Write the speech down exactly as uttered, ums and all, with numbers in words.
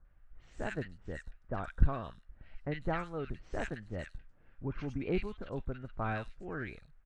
seven zip dot com and download seven zip, which will be able to open the file for you.